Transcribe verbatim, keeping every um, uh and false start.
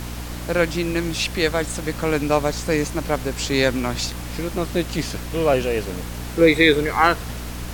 rodzinnym śpiewać sobie, kolędować, to jest naprawdę przyjemność. Wśród nocnej ciszy. Królejże Jezuniu. Królejże Jezuniu, a